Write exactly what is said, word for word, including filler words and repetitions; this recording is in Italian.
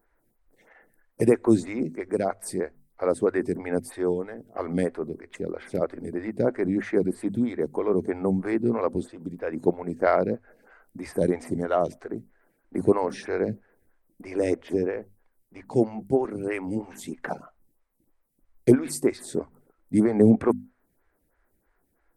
Ed è così che grazie alla sua determinazione, al metodo che ci ha lasciato in eredità, che riuscì a restituire a coloro che non vedono la possibilità di comunicare, di stare insieme ad altri, di conoscere, di leggere, di comporre musica. E lui stesso divenne un profeta